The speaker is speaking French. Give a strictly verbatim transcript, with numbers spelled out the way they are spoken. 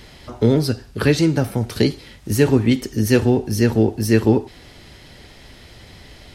onze, Régiment d'infanterie, zéro huit zéro zéro zéro.